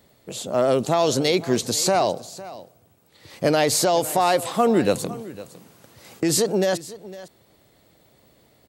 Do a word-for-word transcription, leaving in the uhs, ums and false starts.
a thousand acres to sell, and I sell five hundred of them. Is it necessary?